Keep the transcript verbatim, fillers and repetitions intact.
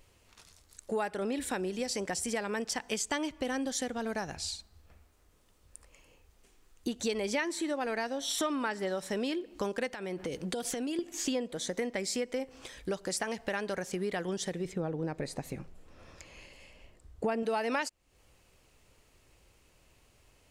cuatro mil familias en Castilla-La Mancha están esperando ser valoradas. Y quienes ya han sido valorados son más de doce mil, concretamente doce mil ciento setenta y siete los que están esperando recibir algún servicio o alguna prestación. Cuando además